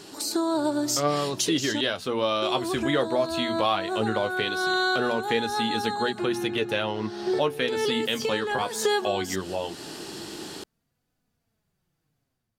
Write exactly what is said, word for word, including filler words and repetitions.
Uh, let's see here. Yeah, so uh, obviously we are brought to you by Underdog Fantasy. Underdog Fantasy is a great place to get down on fantasy and player props all year long.